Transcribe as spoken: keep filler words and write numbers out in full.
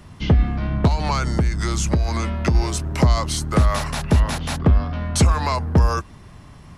All my niggas wanna do is pop style. Turn my bird